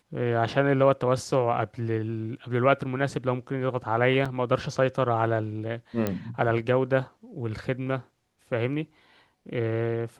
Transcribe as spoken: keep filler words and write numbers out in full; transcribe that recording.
إيه، عشان اللي هو التوسع قبل ال... قبل الوقت المناسب لو ممكن يضغط عليا، ما اقدرش اسيطر على ال... امم على الجودة والخدمة، فاهمني؟ إيه،